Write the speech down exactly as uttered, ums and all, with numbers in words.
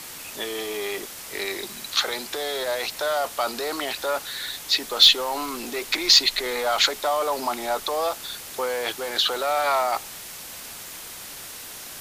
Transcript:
eh, eh, frente a esta pandemia, esta situación de crisis que ha afectado a la humanidad toda, pues Venezuela